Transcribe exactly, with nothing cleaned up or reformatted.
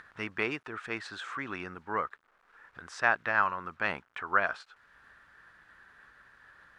They bathed their faces freely in the brook and sat down on the bank to rest.